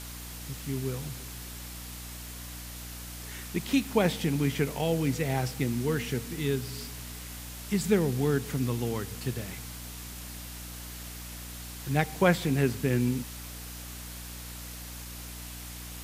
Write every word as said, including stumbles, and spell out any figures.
if you will. The key question we should always ask in worship is, is there a word from the Lord today? And that question has been